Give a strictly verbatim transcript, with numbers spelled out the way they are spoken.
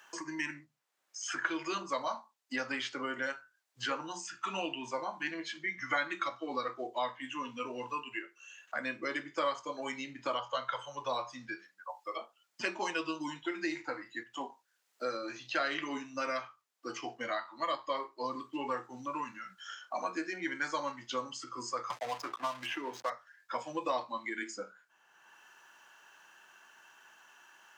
benim sıkıldığım zaman ya da işte böyle canımın sıkkın olduğu zaman benim için bir güvenli kapı olarak o R P G oyunları orada duruyor. Hani böyle bir taraftan oynayayım, bir taraftan kafamı dağıtayım dediğim bir noktada. Tek oynadığım oyun türü değil tabii ki. Çok e, hikayeli oyunlara da çok merakım var. Hatta ağırlıklı olarak onları oynuyorum. Ama dediğim gibi ne zaman bir canım sıkılsa, kafama takılan bir şey olsa, kafamı dağıtmam gerekse